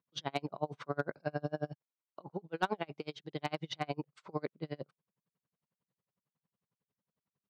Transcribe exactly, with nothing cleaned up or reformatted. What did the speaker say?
zijn over uh, ook hoe belangrijk deze bedrijven zijn voor de